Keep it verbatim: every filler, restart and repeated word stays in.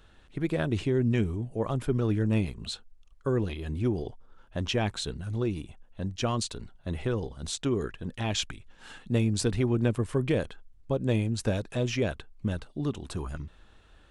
He began to hear new or unfamiliar names, Early and Ewell, and Jackson and Lee, and Johnston and Hill and Stewart and Ashby, names that he would never forget, but names that as yet meant little to him.